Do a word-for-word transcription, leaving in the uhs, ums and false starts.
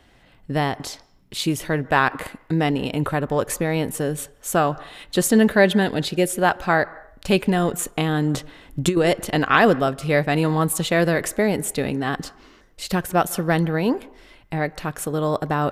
that she's heard back many incredible experiences. So just an encouragement when she gets to that part, take notes and do it. And I would love to hear if anyone wants to share their experience doing that. She talks about surrendering. Eric talks a little about